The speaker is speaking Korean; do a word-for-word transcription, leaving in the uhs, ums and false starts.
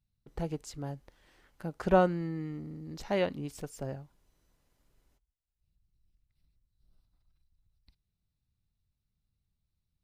못하겠지만 그런 사연이 있었어요.